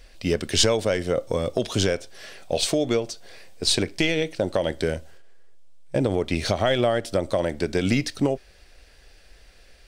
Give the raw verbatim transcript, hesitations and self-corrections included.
Die heb ik er zelf even uh, opgezet als voorbeeld. Dat selecteer ik, dan kan ik de... En dan wordt die gehighlight, dan kan ik de delete knop.